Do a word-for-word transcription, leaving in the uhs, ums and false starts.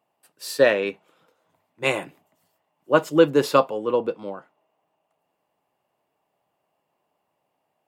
say, man, let's live this up a little bit more.